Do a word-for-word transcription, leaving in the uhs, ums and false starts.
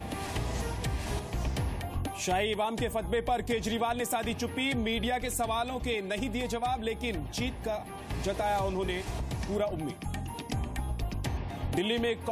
शाही इमाम के फतवे पर केजरीवाल ने साधी चुप्पी। मीडिया के सवालों के नहीं दिए जवाब, लेकिन जीत का जताया उन्होंने पूरा उम्मीद। दिल्ली में